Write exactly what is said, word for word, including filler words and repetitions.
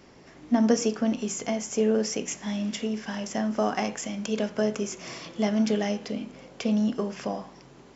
Number sequence IS S Zero six nine three five seven four X and Date of birth IS eleven July twenty O four